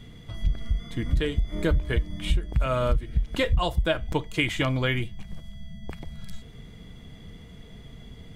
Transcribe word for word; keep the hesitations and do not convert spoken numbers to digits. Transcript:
to take a picture of you. Get off that bookcase, young lady.